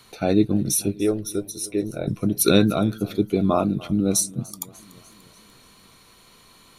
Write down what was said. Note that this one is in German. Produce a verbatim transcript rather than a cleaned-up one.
Verteidigung des Regierungssitzes gegen einen potenziellen Angriff der Birmanen von Westen.